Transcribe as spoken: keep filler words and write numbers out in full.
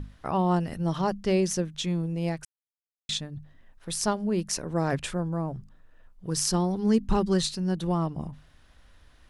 On in the hot days of June, the explanation, for some weeks arrived from Rome, was solemnly published in the Duomo.